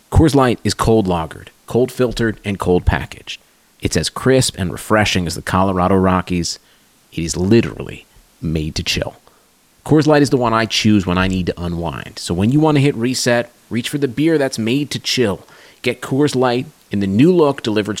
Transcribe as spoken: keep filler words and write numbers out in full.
Coors Light is cold lagered, cold filtered, and cold packaged. It's as crisp and refreshing as the Colorado Rockies. It is literally made to chill. Coors Light is the one I choose when I need to unwind. So when you want to hit reset, reach for the beer that's made to chill. Get Coors Light in the new look delivered